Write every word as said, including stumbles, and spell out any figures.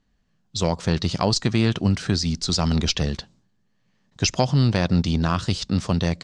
sorgfältig ausgewählt und für Sie zusammengestellt. Gesprochen werden die Nachrichten von der